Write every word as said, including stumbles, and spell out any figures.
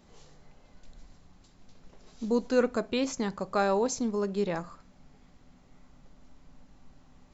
бутырка песня какая осень в лагерях